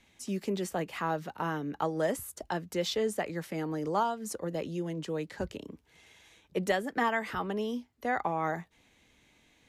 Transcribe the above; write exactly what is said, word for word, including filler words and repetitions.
So you can just like have um, a list of dishes that your family loves or that you enjoy cooking. It doesn't matter how many there are.